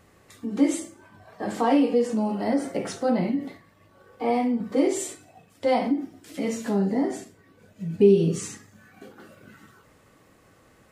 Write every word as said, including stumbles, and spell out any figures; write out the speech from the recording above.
This uh, five is known as exponent, and this ten is called as base.